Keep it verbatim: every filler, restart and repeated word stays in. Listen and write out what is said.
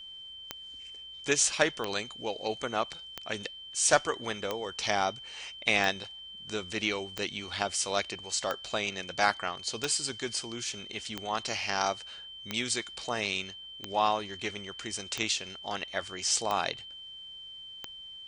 this hyperlink will open up a separate window or tab, and the video that you have selected will start playing in the background. So this is a good solution if you want to have music playing while you're giving your presentation on every slide.